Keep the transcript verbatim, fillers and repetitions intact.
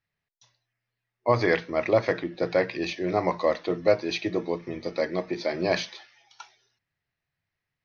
Azért, mert lefeküdtetek, és ő nem akar többet, és kidobott, mint a tegnapi szennyest?